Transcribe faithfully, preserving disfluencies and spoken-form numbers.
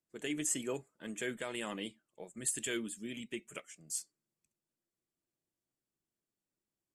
for David Siegel and Joe Galliani of Mister Joe's Really Big Productions.